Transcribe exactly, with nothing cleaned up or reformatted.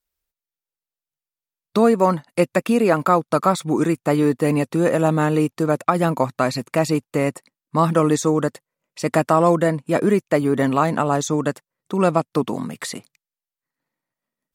Toivon, että kirjan kautta kasvuyrittäjyyteen ja työelämään liittyvät ajankohtaiset käsitteet, mahdollisuudet sekä talouden ja yrittäjyyden lainalaisuudet tulevat tutummiksi.